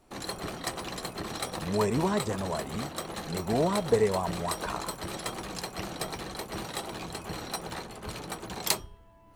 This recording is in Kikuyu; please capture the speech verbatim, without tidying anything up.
Mweri wa Januari nĩguo wa mbere wa mwaka.